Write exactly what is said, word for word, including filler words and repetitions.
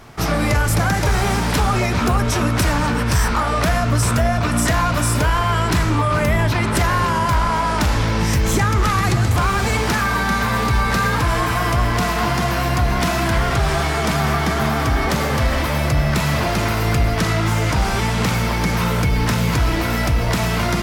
Я знайду твої почуття, але без тебе ця весна не моє життя. Я маю два вікна.